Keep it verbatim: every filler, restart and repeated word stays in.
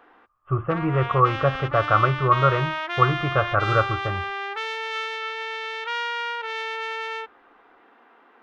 Zuzenbideko ikasketak amaitu ondoren, politikaz arduratu zen.